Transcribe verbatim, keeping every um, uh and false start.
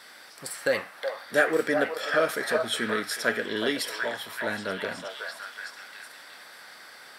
That's the thing. That would have been the perfect opportunity to take at least half of Lando down.